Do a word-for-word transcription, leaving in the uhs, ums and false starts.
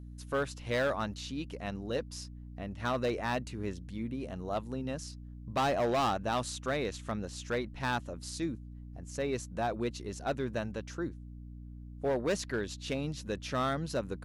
First, hair on cheek and lips, and how they add to his beauty and loveliness. By Allah, thou strayest from the straight path of sooth, and sayest that which is other than the truth. For whiskers change the charms of the